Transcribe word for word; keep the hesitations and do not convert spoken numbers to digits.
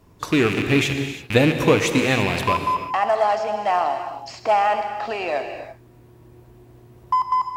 Clear of the patient. Then push the Analyze button. Analyzing now. Stand clear.